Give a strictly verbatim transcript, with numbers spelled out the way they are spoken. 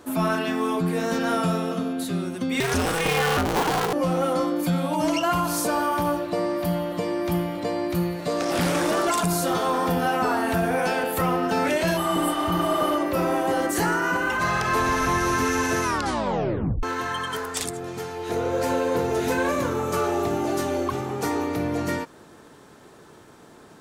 Finally woken up to the beauty of the world through a love song, through a love song that I heard from the river time.